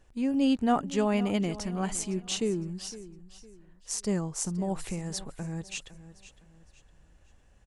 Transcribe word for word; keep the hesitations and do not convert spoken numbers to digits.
You need not join in it unless you choose. Still, some more fears were urged.